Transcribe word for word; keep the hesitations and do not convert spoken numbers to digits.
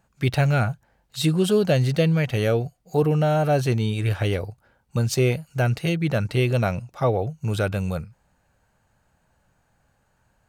बिथाङा जिगुजौ दाइनजिदाइन मायथाइयाव अरुणा राजेनि रिहाईयाव मोनसे दान्थे-बिदान्थे गोनां फावआव नुजादोंमोन।